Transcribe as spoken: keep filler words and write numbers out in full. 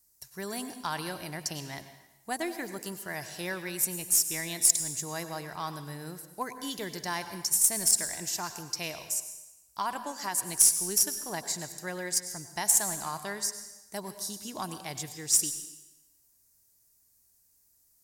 Thrilling audio entertainment. Whether you're looking for a hair-raising experience to enjoy while you're on the move, or eager to dive into sinister and shocking tales, Audible has an exclusive collection of thrillers from best-selling authors that will keep you on the edge of your seat.